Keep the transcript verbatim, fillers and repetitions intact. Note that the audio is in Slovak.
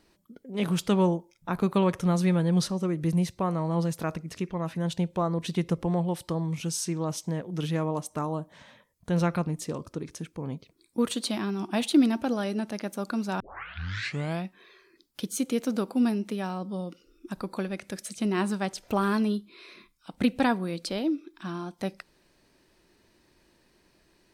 nech už to bol akokoľvek to nazvieme, nemusel to byť biznis plán, ale naozaj strategický plán a finančný plán. Určite to pomohlo v tom, že si vlastne udržiavala stále ten základný cieľ, ktorý chceš plniť. Určite áno. A ešte mi napadla jedna taká celkom zaujímavá, že keď si tieto dokumenty alebo akokoľvek to chcete nazvať, plány pripravujete, a tak